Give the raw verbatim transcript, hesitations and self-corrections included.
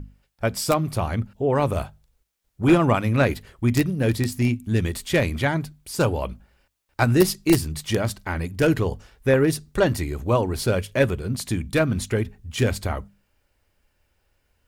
At some time or other. We are running late. We didn't notice the limit change, and so on. And this isn't just anecdotal. There is plenty of well-researched evidence to demonstrate just how